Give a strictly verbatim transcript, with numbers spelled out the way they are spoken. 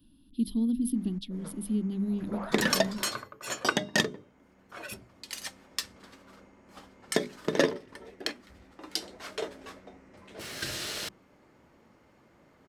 He told of his adventures as he had never yet recalled them.